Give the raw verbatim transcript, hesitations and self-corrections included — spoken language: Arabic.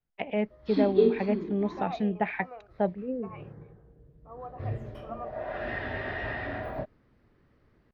إيحاءات كده وحاجات في النُص كلّها عشان إيه، تضحّك، أفلام طَب ليه؟ أيوه، هو ده حقيقي، كلّها مضحوكة.